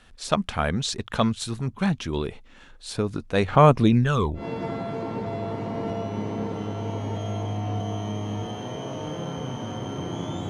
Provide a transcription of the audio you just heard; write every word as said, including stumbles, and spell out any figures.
Sometimes it comes to them gradually, so that they hardly know.